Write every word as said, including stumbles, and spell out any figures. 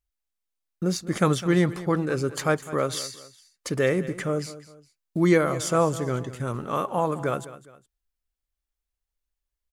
This becomes really important as a type for us today because we ourselves are going to come, and all of God's.